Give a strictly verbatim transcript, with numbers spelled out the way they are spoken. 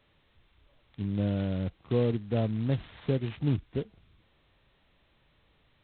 une corde à Messerschmitt